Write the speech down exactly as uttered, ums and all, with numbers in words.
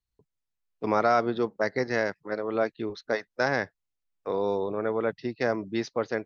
तुम्हारा अभी जो पैकेज है, मैंने बोला कि उसका इतना है। तो उन्होंने बोला ठीक है, हम बीस परसेंट